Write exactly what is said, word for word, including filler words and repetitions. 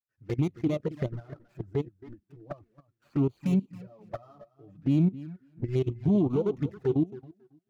ומתחילת השנה, שזה שלושים וארבעה עובדים נהרגו, לא רק נפטרו,